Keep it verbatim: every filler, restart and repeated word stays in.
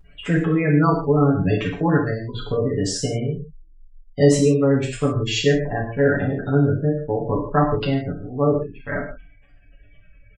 Strictly a milk run, Major Quartermain was quoted as saying, as he emerged from his ship after an uneventful but propaganda-loaded trip.